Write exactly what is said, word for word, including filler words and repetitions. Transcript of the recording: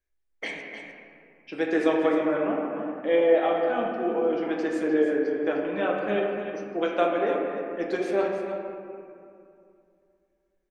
Je vais te les envoyer maintenant. Et après, on pour- euh, je vais te laisser les, les terminer. Après, je pourrais t'appeler et te faire